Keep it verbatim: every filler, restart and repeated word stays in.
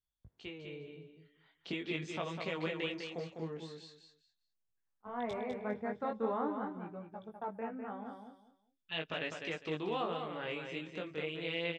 Que, que eles falam que é o Enem dos concursos. Ah, é? Vai ser todo ano, amiga? Eu não tava sabendo, não. É, parece que é todo ano, mas ele também é